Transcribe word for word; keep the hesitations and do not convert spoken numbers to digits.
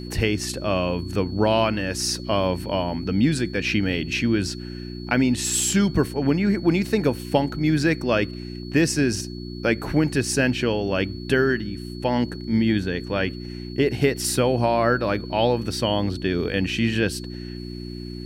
taste of the rawness of um, the music that she made. She was, I mean, super. When you when you think of funk music, like this is like quintessential, like dirty funk music. Like it hits so hard, like all of the songs do, and she's just.